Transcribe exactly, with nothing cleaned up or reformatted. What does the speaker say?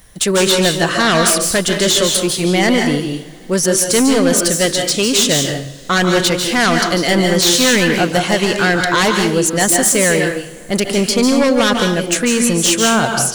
situation of the house, prejudicial to humanity, was a stimulus to vegetation, on which account an endless shearing of the heavy-armed ivy was necessary, and a continual lopping of trees and shrubs.